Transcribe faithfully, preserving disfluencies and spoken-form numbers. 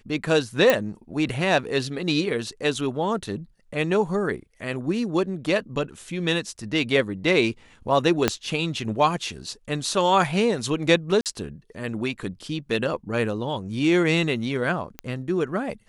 because then we'd have as many years as we wanted and no hurry, and we wouldn't get but a few minutes to dig every day while they was changing watches, and so our hands wouldn't get blistered, and we could keep it up right along, year in and year out, and do it right.